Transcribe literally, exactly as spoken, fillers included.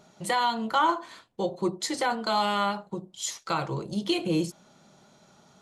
간장과 뭐 고추장과 고춧가루 이게 베이스.